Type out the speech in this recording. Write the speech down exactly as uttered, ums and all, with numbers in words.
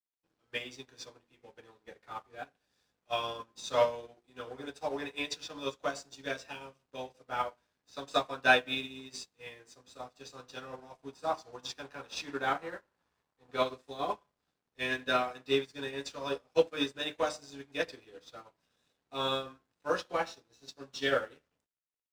amazing because so many people have been able to get a copy of that. Um, so, you know, we're going to talk, we're going to answer some of those questions you guys have, both about some stuff on diabetes and some stuff just on general raw food stuff. So we're just going to kind of shoot it out here and go with the flow. And, uh, and David's going to answer all, hopefully as many questions as we can get to here. So um, first question, this is from Jerry.